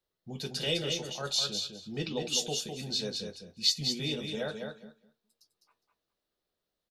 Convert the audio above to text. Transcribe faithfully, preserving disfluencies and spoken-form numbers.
Moeten trainers of artsen middelen of stoffen inzetten die stimulerend werken?